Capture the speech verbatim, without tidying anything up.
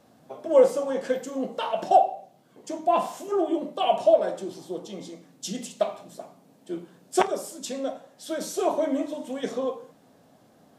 布尔什维克就用大炮，就把俘虏用大炮来，就是说进行集体大屠杀。就这个事情呢，所以社会民主主义和